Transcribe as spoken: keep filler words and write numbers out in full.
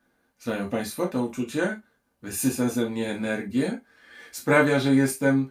Znają Państwo to uczucie? Wysysa ze mnie energię, sprawia, że jestem